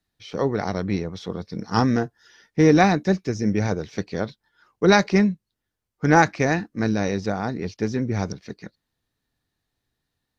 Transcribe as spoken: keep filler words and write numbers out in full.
الشعوب العربية بصورة عامة هي لا تلتزم بهذا الفكر، ولكن هناك من لا يزال يلتزم بهذا الفكر.